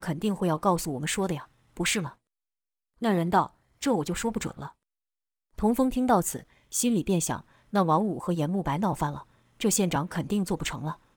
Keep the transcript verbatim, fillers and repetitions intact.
肯定会要告诉我们说的呀，不是吗？”那人道：“这我就说不准了。”童风听到此，心里便想，那王五和严慕白闹翻了，这县长肯定做不成了，